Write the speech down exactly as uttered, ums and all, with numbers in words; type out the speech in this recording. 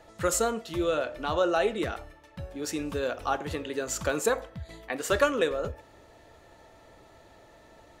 present your novel idea using the artificial intelligence concept. And the second level,